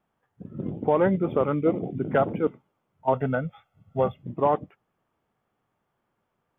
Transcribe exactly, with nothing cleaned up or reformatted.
Following the surrender, the capture ordnance was brought